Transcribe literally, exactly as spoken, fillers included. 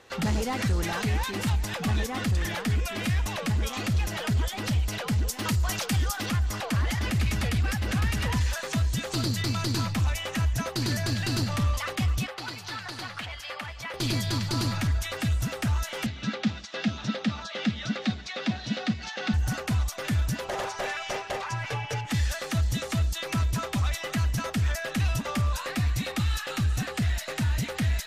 Bahera Tola Bahera Tola